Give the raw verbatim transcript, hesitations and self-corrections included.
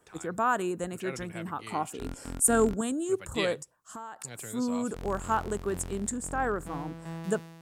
with your body than if you're drinking hot coffee. So when you put hot food or hot liquids into styrofoam, the